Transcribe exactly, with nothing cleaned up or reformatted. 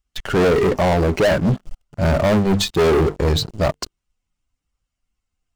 to create it all again, uh, all you need to do is that